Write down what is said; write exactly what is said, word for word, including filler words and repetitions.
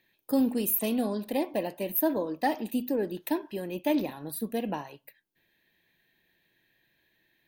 Conquista inoltre per la terza volta il titolo di campione italiano Superbike.